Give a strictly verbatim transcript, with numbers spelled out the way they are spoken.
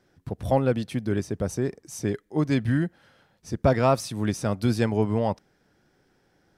pour prendre l'habitude de laisser passer, c'est au début, c'est pas grave si vous laissez un deuxième rebond.